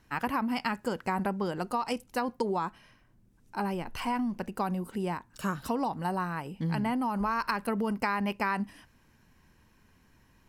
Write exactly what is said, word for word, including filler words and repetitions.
ก็ทำให้อาเกิดการระเบิดแล้วก็ไอ้เจ้าตัวอะไรอะแท่งปฏิกรณ์นิวเคลียร์เขาหลอมละลายอันแน่นอนว่าอากระบวนการในการ